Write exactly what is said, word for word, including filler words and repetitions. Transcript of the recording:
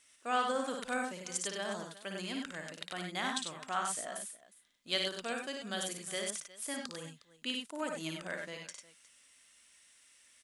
For although the perfect is developed from the imperfect by natural process, yet the perfect must exist simply before the imperfect.